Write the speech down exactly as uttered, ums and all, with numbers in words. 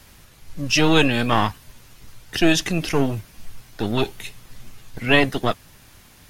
Julie Newmar, Cruise Control, The Look, Red Lip.